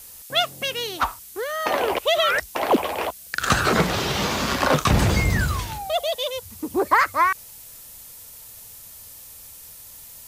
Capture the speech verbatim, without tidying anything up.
Whippity! Mm.